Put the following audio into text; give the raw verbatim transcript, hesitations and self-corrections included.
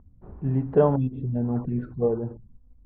Literalmente, né? Não tem escolha.